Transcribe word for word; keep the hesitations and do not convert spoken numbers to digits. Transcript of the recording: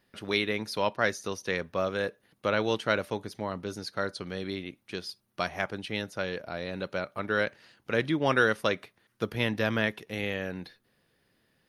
weighting, so I'll probably still stay above it. But I will try to focus more on business cards, so maybe just by happen chance I, I end up at, under it. But I do wonder if like the pandemic and